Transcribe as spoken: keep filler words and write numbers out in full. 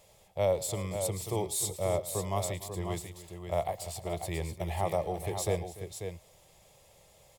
Uh, some uh, some thoughts uh, from Marcy to do with uh, accessibility and, and how that all fits in.